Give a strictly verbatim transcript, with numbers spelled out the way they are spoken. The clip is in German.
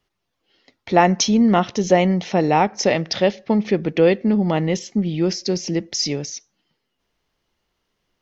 Plantin machte seinen Verlag zu einem Treffpunkt für bedeutende Humanisten wie Justus Lipsius.